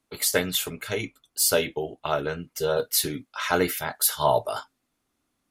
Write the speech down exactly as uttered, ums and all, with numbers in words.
Extends from Cape Sable Island uh, to Halifax Harbour.